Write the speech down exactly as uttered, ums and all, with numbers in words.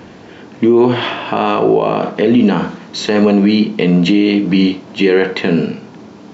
Lui Hah Wah Elena Simon Wee and J B Jeyaretnam